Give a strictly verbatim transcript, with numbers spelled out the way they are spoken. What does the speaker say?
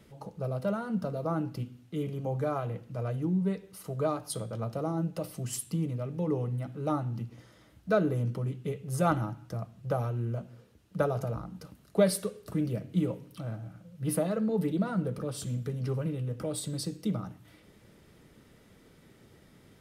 dall'Atalanta, davanti Eli Mogale dalla Juve, Fugazzola dall'Atalanta, Fustini dal Bologna, Landi dall'Empoli e Zanatta dal, dall'Atalanta. Questo quindi è, io eh, mi fermo, vi rimando ai prossimi impegni giovanili nelle prossime settimane.